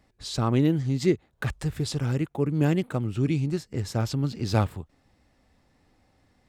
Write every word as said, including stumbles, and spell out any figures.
سامعینن ہنزِ كتھہٕ پھِسراریہ كو٘ر میانہِ كمزوری ہندِس احساسس منز اضافہٕ ۔